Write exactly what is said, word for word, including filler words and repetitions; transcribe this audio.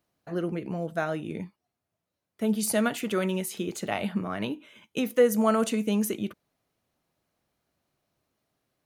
a little bit more value. Thank you so much for joining us here today, Hermione. If there's one or two things that you'd